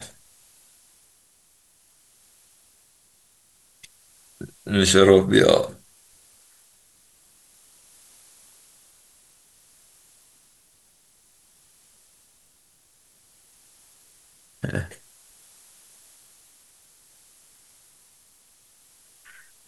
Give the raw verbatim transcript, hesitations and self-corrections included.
مش أوروبي، اه.